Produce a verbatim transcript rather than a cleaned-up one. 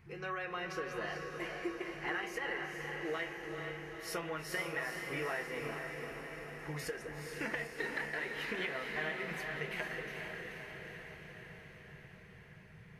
In the right mind says that. And I said it like someone saying that, realizing who says that. Like, you know, and I didn't think I